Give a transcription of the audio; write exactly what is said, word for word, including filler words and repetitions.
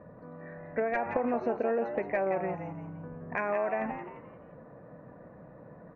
ruega por nosotros los pecadores, ahora